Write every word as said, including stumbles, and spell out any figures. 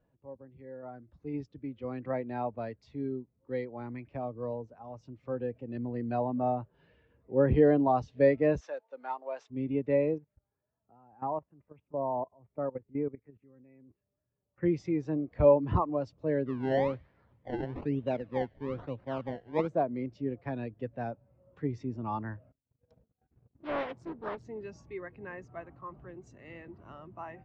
Thorburn here. I'm pleased to be joined right now by two great Wyoming Cowgirls, Allison Furtick and Emily Mellema. We're here in Las Vegas at the Mountain West Media Days. Uh, Allison, first of all, I'll start with you because you were named preseason co-Mountain West Player of the Year. And obviously you've had a great career so far, but what does that mean to you to kind of get that preseason honor? Well, it's a blessing just to be recognized by the conference and um, by